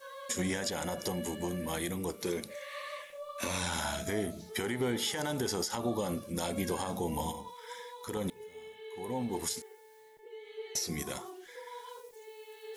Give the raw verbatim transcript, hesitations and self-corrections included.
주의하지 않았던 부분, 막 이런 것들, 아, 그 별의별 희한한 데서 사고가 나기도 하고, 뭐, 그러니까, 그런 부분, 있습니다.